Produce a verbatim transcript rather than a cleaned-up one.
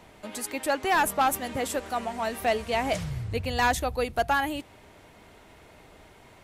जिसके चलते आसपास में दहशत का माहौल फैल गया है, लेकिन लाश का कोई पता नहीं